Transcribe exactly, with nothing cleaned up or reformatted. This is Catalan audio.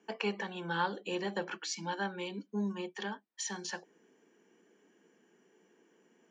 Aquest animal era d'aproximadament un metre sense cua.